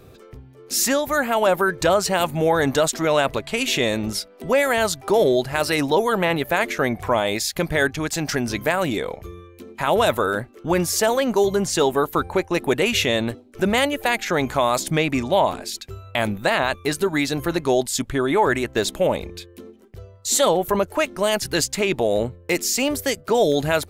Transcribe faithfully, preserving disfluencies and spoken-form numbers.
Silver, however, does have more industrial applications, whereas gold has a lower manufacturing price compared to its intrinsic value. However, when selling gold and silver for quick liquidation, the manufacturing cost may be lost, and that is the reason for the gold's superiority at this point. So, from a quick glance at this table, it seems that gold has